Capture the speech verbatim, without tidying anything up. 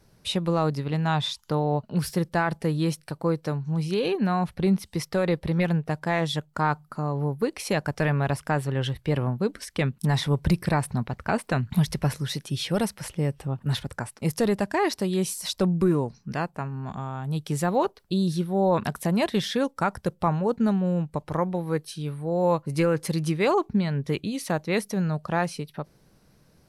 Вообще была удивлена, что у стрит-арта есть какой-то музей, но, в принципе, история примерно такая же, как в Виксе, о которой мы рассказывали уже в первом выпуске нашего прекрасного подкаста. Можете послушать еще раз после этого наш подкаст. История такая, что есть, что был, да, там некий завод, и его акционер решил как-то по-модному попробовать его сделать редевелопмент и, соответственно, украсить